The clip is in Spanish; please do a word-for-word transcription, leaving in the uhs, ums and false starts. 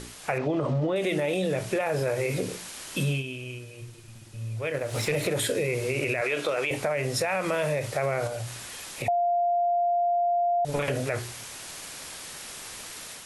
algunos mueren ahí en la playa, ¿eh? y, y bueno, la cuestión es que los, eh, el avión todavía estaba en llamas, estaba... Bueno, la